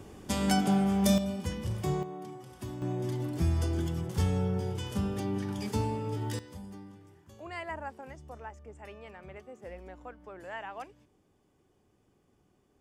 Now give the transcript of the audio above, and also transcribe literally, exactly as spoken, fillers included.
Una de las razones por las que Sariñena merece ser el mejor pueblo de Aragón